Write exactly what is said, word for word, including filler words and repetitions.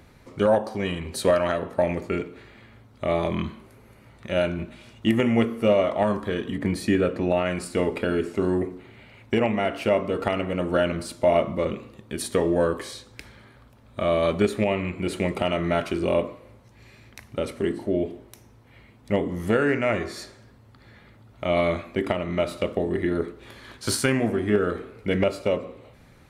they're all clean, so I don't have a problem with it. Um, and even with the armpit, you can see that the lines still carry through. They don't match up, they're kind of in a random spot, but it still works. Uh, this one, this one kind of matches up. That's pretty cool. You know, very nice. Uh, they kind of messed up over here. It's the same over here. They messed up